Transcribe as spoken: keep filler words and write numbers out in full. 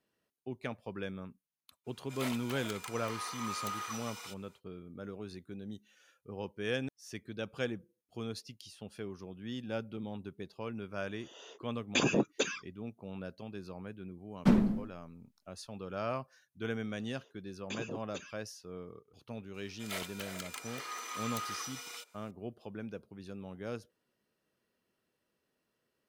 Aucun problème. Autre bonne nouvelle pour la Russie, mais sans doute moins pour notre malheureuse économie européenne, c'est que d'après les pronostics qui sont faits aujourd'hui, la demande de pétrole ne va aller qu'en augmenter. Et donc, on attend désormais de nouveau un pétrole à, à cent dollars. De la même manière que désormais, dans la presse euh, pourtant du régime d'Emmanuel Macron, on anticipe un gros problème d'approvisionnement en gaz